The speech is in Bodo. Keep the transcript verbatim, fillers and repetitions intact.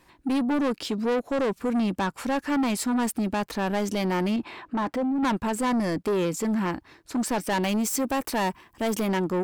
बे बर' खिबुआव खर'फोरनि बाखुरा खानाय समाजनि बाथ्रा रायज्लायनानै माथो मुलाम्फा जानो दे जोंहा संसार जानायनिसो बाथ्रा रायज्लायनांगौ।